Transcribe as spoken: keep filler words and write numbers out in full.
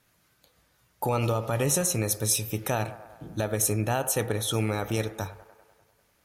Cuando aparece sin especificar, la vecindad se presume abierta.